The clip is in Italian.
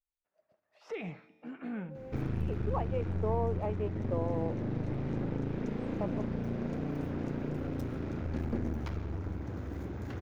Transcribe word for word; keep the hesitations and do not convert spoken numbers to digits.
Sì. Sì, tu hai detto hai detto